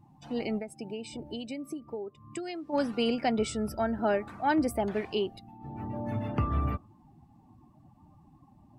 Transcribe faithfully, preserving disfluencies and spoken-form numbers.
Investigation Agency Court to impose bail conditions on her on December eighth.